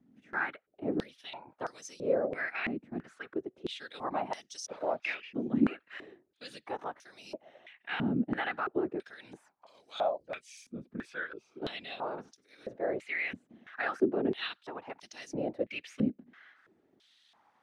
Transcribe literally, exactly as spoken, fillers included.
I tried everything. There was a year where I tried to sleep with a t-shirt over my head just to block out the light. It was a good luck for me. Um, and then I bought blackout curtains. Oh, wow. That's, that's pretty serious. I know. It was, it was very serious. I also bought an app that would hypnotize me into a deep sleep.